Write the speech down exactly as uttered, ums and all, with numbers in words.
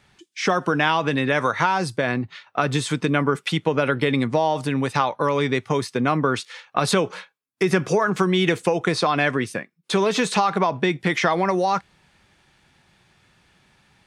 sharper now than it ever has been, uh, just with the number of people that are getting involved and with how early they post the numbers. Uh, so it's important for me to focus on everything. So let's just talk about big picture. I want to walk